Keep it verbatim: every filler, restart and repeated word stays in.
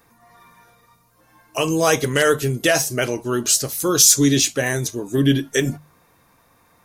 Unlike American death metal groups, the first Swedish bands were rooted in